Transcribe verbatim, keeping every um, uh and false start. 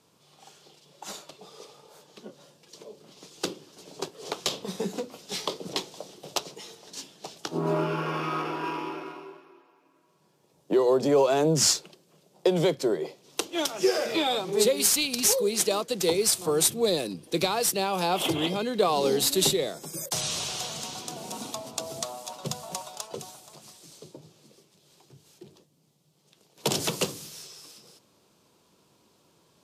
Your ordeal ends in victory. Yeah. Yeah. J C squeezed out the day's first win. The guys now have three hundred dollars to share.